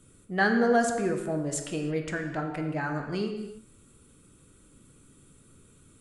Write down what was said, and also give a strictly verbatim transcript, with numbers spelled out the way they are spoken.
"None the less beautiful, Miss King," returned Duncan gallantly.